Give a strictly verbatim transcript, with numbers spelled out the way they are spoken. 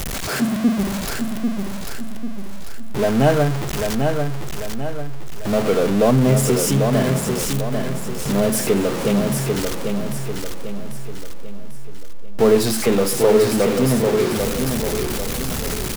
La nada, la nada, la nada. No, pero lo necesitas, no, necesitas, necesitas. No es que lo tengas, que lo tengas, que lo tengas, que lo tengas, que lo tengas. Por eso es que los pobres lo tienen, lo tienen.